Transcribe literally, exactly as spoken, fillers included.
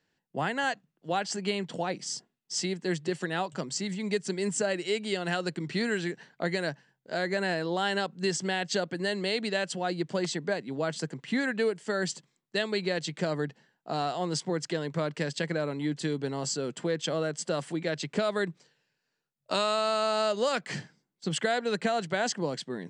Why not watch the game twice? See if there's different outcomes. See if you can get some inside Iggy on how the computers are, are gonna are gonna line up this matchup, and then maybe that's why you place your bet. You watch the computer do it first, then we got you covered uh, on the Sports Gambling Podcast. Check it out on YouTube and also Twitch, all that stuff. We got you covered. Uh, look, subscribe to the College Basketball Experience.